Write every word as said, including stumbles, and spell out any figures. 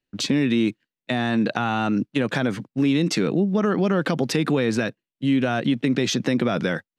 opportunity and, um, you know, kind of lean into it. What are, what are a couple takeaways that you'd, uh, you'd think they should think about there?